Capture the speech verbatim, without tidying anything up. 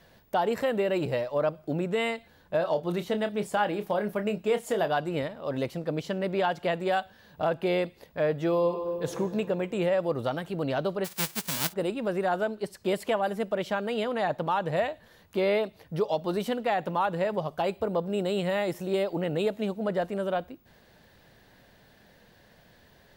तारीखें दे रही है और अब उम्मीदें ऑपोजिशन ने अपनी सारी फॉरेन फंडिंग केस से लगा दी हैं और इलेक्शन कमीशन ने भी आज कह दिया कि जो स्क्रूटनी कमेटी है वो रोज़ाना की बुनियादों पर इस केस की समाअत करेगी। वज़ीर आज़म इस केस के हवाले से परेशान नहीं है, उन्हें एतमाद है कि जो ऑपोजिशन का एतमाद है वो हक़ाइक़ पर मबनी नहीं है, इसलिए उन्हें नहीं अपनी हुकूमत जाती नज़र आती।